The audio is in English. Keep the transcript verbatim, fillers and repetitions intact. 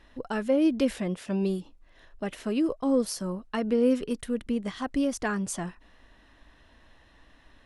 who are very different from me. But for you also, I believe it would be the happiest answer.